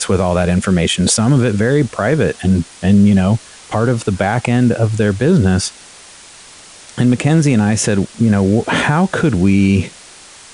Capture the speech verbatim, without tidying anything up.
with all that information, some of it very private and, and, you know, part of the back end of their business. And Mackenzie and I said, you know, how could we